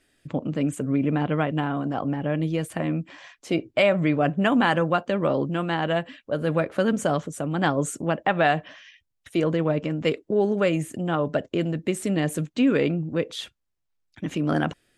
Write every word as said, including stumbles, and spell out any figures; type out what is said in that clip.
important things that really matter right now and that'll matter in a year's time to everyone, no matter what their role, no matter whether they work for themselves or someone else, whatever field they work in, they always know. But in the busyness of doing, which in a female in a